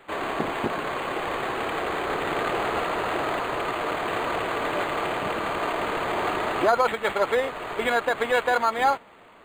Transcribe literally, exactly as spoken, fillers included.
Για δώσε και στροφή, πήγαινε, πήγαινε τέρμα μία.